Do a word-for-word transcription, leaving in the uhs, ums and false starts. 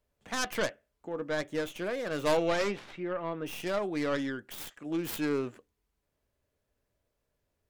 Patrick, quarterback yesterday, and as always, here on the show, we are your exclusive